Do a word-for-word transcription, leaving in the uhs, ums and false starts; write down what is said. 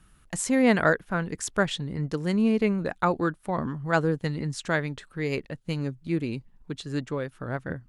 Assyrian art found expression in delineating the outward form rather than in striving to create a thing of beauty, which is a joy forever.